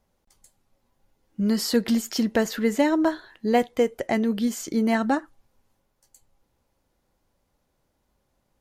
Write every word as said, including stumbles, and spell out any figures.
Ne se glisse-t-il pas sous les herbes, latet anugis in herba?